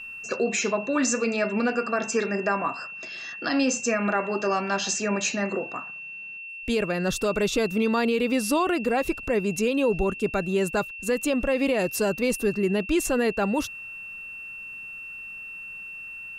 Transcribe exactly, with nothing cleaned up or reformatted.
общего пользования в многоквартирных домах. На месте работала наша съемочная группа. Первое, на что обращают внимание ревизоры – график проведения уборки подъездов. Затем проверяют, соответствует ли написанное тому, что